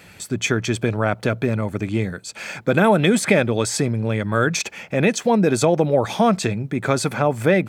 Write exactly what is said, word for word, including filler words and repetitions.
the church has been wrapped up in over the years. But now a new scandal has seemingly emerged, and it's one that is all the more haunting because of how vague